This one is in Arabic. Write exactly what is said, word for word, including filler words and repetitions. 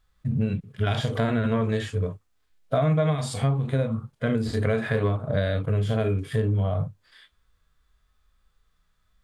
مم. العشاء بتاعنا نقعد نشوي بقى. طبعا بقى مع الصحاب وكده بتعمل ذكريات حلوة. آه كنا نشغل فيلم